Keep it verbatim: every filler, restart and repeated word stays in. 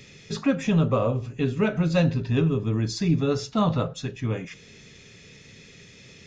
The description above is representative of a receiver startup situation.